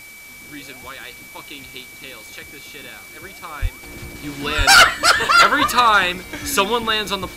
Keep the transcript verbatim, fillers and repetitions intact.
reason why I fucking hate Tails. Check this shit out. Every time you land, every time someone lands on the